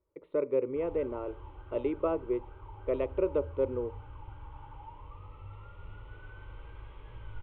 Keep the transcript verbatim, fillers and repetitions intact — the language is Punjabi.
ਸਰਗਰਮੀਆਂ ਦੇ ਨਾਲ ਅਲੀਬਾਗ ਵਿੱਚ ਕਲੈਕਟਰ ਦਫ਼ਤਰ ਨੂੰ